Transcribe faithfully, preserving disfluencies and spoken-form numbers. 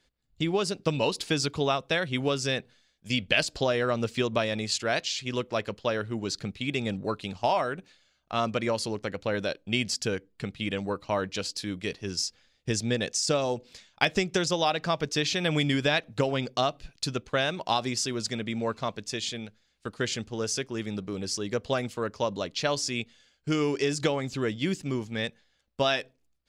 He wasn't the most physical out there. He wasn't the best player on the field by any stretch. He looked like a player who was competing and working hard, um, but he also looked like a player that needs to compete and work hard just to get his his minutes. So I think there's a lot of competition, and we knew that going up to the Prem. Obviously was going to be more competition for Christian Pulisic leaving the Bundesliga, playing for a club like Chelsea, who is going through a youth movement. But